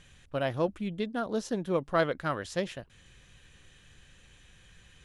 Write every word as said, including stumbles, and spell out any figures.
But I hope you did not listen to a private conversation.